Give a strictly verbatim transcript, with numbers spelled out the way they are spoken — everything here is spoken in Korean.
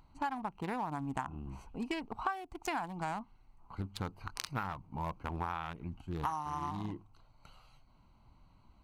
사랑받기를 원합니다. 음. 이게 화의 특징 아닌가요? 그렇죠. 특히나 뭐 병화 일주에 아.